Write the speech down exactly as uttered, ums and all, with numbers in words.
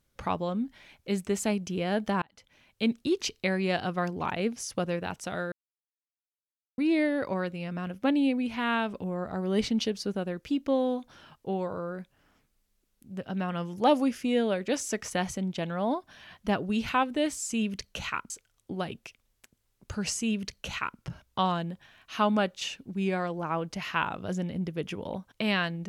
problem is this idea that in each area of our lives, whether that's our career or the amount of money we have or our relationships with other people or the amount of love we feel or just success in general, that we have this perceived cap, like perceived cap on how much we are allowed to have as an individual. And